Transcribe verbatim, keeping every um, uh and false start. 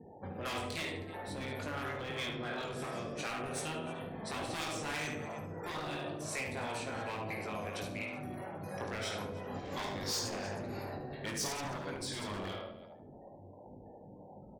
when I was a kid. You know, so you kind of related my other stuff of childhood stuff. So I was so excited, but at the same time I was trying to block things off and just be professional. August. It's all happened too on a